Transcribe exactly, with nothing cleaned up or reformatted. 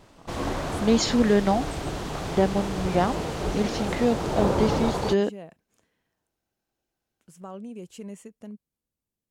Né sous le nom d'Amun-Mulla, il figure un des fils de... Z valné většiny si ten